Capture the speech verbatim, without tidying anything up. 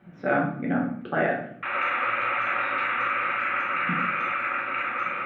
So, you know, play it.